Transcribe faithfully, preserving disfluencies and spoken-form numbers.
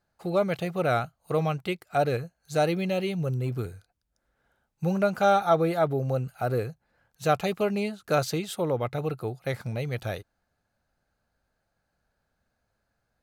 खुगा मेथाइफोरा र'मान्टिक आरो जारिमिनारि मोन्नैबो, मुंदांखा आबै-आबौमोन आरो जाथायफोरनि गासै सल' बाथाफोरखौ रायखांनाय मेथाइ।